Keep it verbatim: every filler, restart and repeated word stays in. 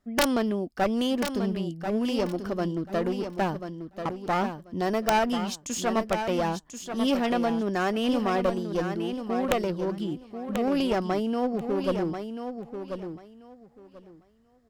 ನಮ್ಮನ್ನು ಕಣ್ಣೀರು ತುಂಬಿ ಗೌಳಿಯ ಮುಖವನ್ನು ತಡೆಯುತ್ತಾ, ಅಪ್ಪ, ನನಗಾಗಿ ಇಷ್ಟು ಶ್ರಮ ಪಟ್ಟೆಯ, ಈ ಹಣವನ್ನು ನಾನೇನು ಮಾಡಲಿ ಎಂದು ಕೂಡಲೇ ಹೋಗಿ ಗೂಳಿಯ ಮೈನೋವು ಹೋಗಲು ಮೈನೋವು ಹೋಗಲು